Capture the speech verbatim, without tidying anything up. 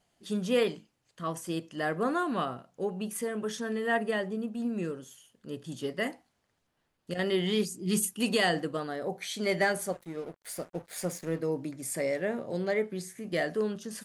İkinci el tavsiye ettiler bana ama o bilgisayarın başına neler geldiğini bilmiyoruz neticede. Yani ris- riskli geldi bana. O kişi neden satıyor o kısa, o kısa sürede o bilgisayarı? Onlar hep riskli geldi. Onun için